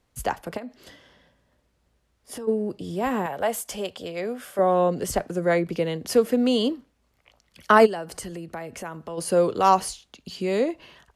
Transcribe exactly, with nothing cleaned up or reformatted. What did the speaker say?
step, okay? So yeah, let's take you from the step of the very beginning. So for me, I love to lead by example. So last year,